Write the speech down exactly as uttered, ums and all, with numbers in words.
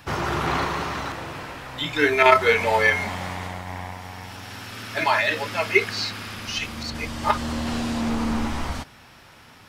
Niegelnagelneuem M A L unterwegs. Schickes Ding, ne?